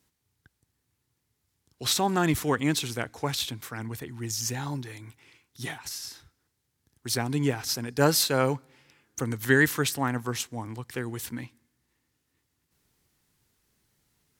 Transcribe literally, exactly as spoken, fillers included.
Well, Psalm ninety-four answers that question, friend, with a resounding yes. Resounding yes. And it does so from the very first line of verse one. Look there with me.